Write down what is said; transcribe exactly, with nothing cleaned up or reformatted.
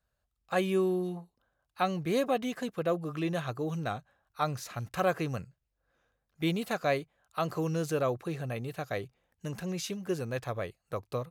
आइऔ! आं बेबादि खैफोदाव गोग्लैनो हागौ होन्ना आं सानथाराखैमोन! बेनि थाखाय आंखौ नोजोराव फैहोनायनि थाखाय नोंथांनिसिम गोजोन्नाय थाबाय, डक्टर।